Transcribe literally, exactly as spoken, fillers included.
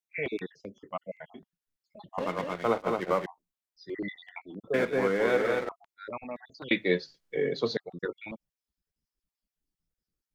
Sí, de poder una mesa y que es- eh, eso se convierta